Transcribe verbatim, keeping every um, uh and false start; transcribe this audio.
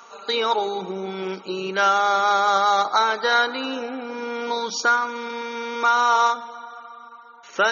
نؤخرهم إلى أجل مسمى